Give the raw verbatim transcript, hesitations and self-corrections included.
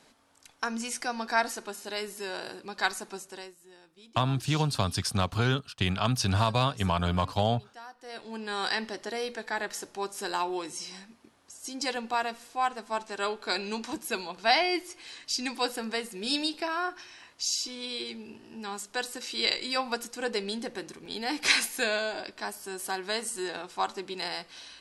Am vierundzwanzigsten April stehen Amtsinhaber Emmanuel Macron un M P trei pe care să poți să-l auzi. Sincer, îmi pare foarte, foarte rău că nu poți să mă vezi și nu poți să-mi vezi mimica și no, sper să fie e o învățătură de minte pentru mine ca să, ca să salvez foarte bine